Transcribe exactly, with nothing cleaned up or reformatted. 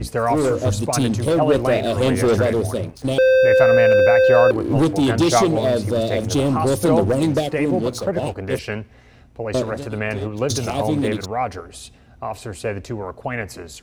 Their officers responded to Kelly Lane a handful of other things. Now, they found a man in the backyard with multiple gunshot wounds. He was taken to the hospital the running back stable but critical condition. Police arrested the man who lived in the home, David Rogers. Officers say the two were acquaintances.